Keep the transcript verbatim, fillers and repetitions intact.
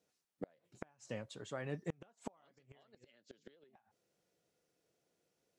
right. fast answers, right? And, and thus far, I've been hearing honest answers, really. Yeah.